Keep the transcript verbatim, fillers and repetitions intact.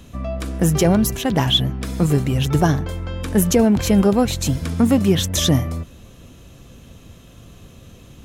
Z działem sprzedaży wybierz dwa. Z działem księgowości wybierz trzy.